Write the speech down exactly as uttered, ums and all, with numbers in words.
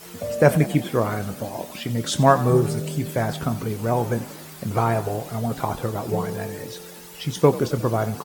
Stephanie keeps her eye on the ball. She makes smart moves that keep Fast Company relevant and viable, and I want to talk to her about why that is. She's focused on providing